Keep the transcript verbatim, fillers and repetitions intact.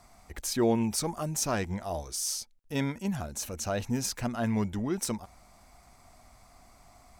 Lektion zum Anzeigen aus. Im Inhaltsverzeichnis kann ein Modul zum